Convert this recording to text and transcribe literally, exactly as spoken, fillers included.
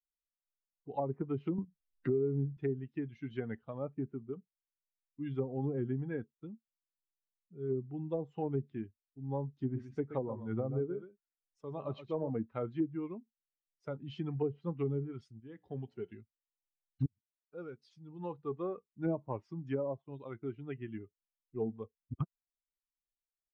Bu arkadaşın görevimizi tehlikeye düşüreceğine kanaat getirdim. Bu yüzden onu elimine ettim. Bundan sonraki, bundan geriste kalan nedenleri sana açıklamamayı tercih ediyorum. Sen işinin başına dönebilirsin diye komut veriyor. Evet, şimdi bu noktada ne yaparsın? Diğer astronot arkadaşın da geliyor yolda.